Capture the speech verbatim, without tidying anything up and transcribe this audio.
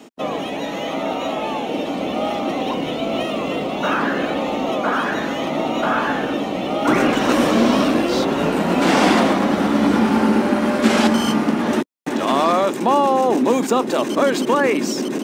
Darth Maul moves up to first place.